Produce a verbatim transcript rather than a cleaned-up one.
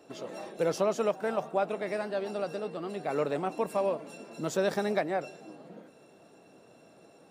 Pero solo se los creen los cuatro que quedan ya viendo la tele autonómica. Los demás, por favor, no se dejen engañar.